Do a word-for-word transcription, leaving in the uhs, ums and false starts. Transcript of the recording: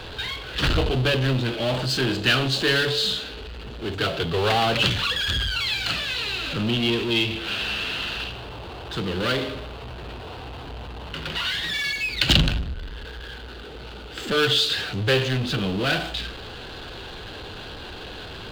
A couple bedrooms and offices downstairs. We've got the garage immediately to the right. First bedroom to the left.